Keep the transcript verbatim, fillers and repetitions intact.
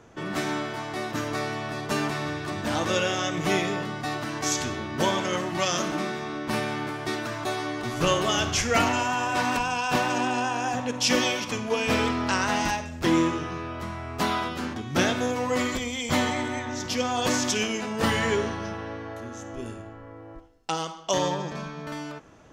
Now that I'm here, still wanna run, though I try to change the way I feel. The memories just too real, 'cause babe, I'm all